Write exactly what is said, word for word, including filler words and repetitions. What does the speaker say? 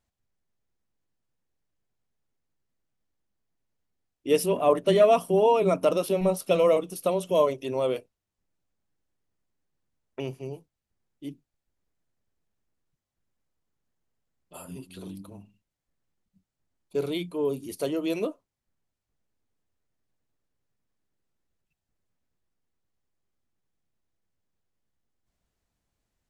Y eso, ahorita ya bajó, en la tarde hace más calor, ahorita estamos como a veintinueve. Ujú. Y, ay, qué rico. Qué rico. ¿Y está lloviendo?